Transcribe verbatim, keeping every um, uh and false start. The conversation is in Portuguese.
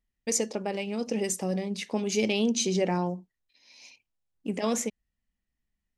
Comecei a trabalhar em outro restaurante como gerente geral. Então assim